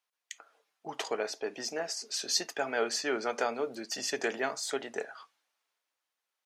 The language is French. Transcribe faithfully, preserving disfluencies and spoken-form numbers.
Outre l'aspect business, ce site permet aussi aux internautes de tisser des liens solidaires.